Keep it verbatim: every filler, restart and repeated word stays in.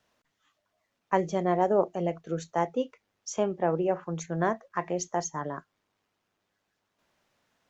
El generador electrostàtic sempre hauria funcionat aquesta sala.